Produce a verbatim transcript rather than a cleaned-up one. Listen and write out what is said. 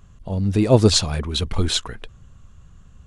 On the other side was a postscript.